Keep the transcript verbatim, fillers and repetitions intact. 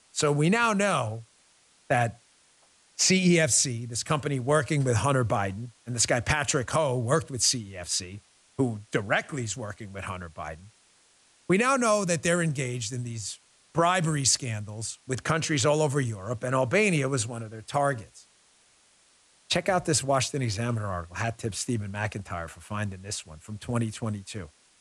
So we now know that C E F C, this company working with Hunter Biden, and this guy Patrick Ho worked with C E F C, who directly is working with Hunter Biden. We now know that they're engaged in these bribery scandals with countries all over Europe, and Albania was one of their targets. Check out this Washington Examiner article. Hat tip Stephen McIntyre for finding this one from twenty twenty-two.